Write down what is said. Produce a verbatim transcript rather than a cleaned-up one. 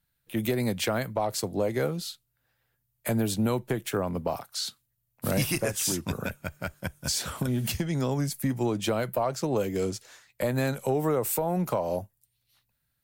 You're getting a giant box of Legos, and there's no picture on the box, right? Yes. That's Reaper, right? So you're giving all these people a giant box of Legos, and then over a phone call,